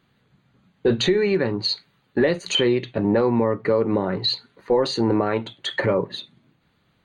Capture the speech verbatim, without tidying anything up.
The two events, "Let's Trade" and "No More Gold Mines", forced the mine to close.